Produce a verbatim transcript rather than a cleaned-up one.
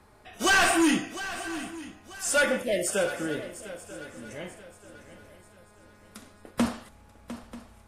Last week! Second part of step three.